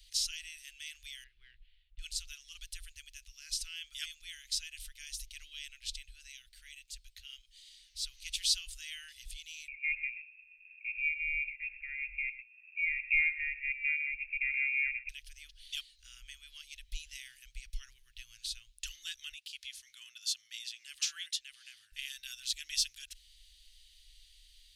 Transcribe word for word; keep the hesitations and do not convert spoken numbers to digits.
excited, and man, we are we're doing something a little bit different than we did the last time. But yep. man, we are excited for guys to get away and understand who they are created to become. So get yourself there if you need. Connect with you. Yep. Uh, man, we want you to be there and be a part of what we're doing. So don't let money keep you from going to this amazing never, treat. Never, never. And uh, there's going to be some good.